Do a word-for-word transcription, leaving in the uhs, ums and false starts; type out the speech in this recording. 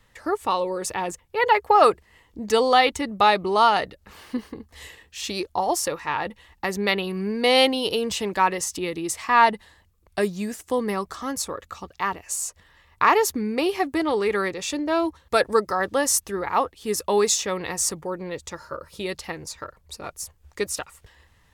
her followers as, and I quote, delighted by blood. She also had, as many, many ancient goddess deities had, a youthful male consort called Attis. Attis may have been a later addition, though, but regardless, throughout, he is always shown as subordinate to her. He attends her, so that's good stuff.